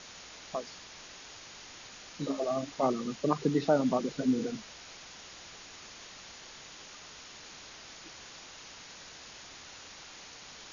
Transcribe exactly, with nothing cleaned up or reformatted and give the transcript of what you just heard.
حصل. لا لا فعلا أنا صراحة دي فعلا بعد فهم ده.